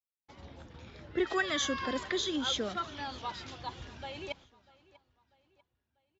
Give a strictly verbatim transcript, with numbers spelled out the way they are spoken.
Прикольная шутка, расскажи еще.